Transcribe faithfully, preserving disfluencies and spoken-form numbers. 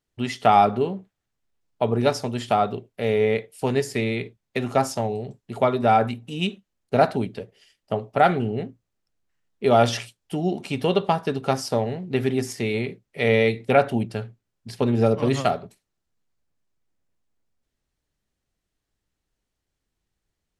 do Estado, a obrigação do Estado é fornecer educação de qualidade e gratuita. Então, para mim, eu acho que, tu, que toda parte da educação deveria ser é, gratuita, disponibilizada pelo Aham. Estado.